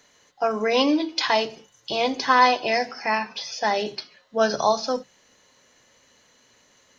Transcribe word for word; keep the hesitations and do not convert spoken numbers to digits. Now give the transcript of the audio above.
A ring-type anti-aircraft sight was also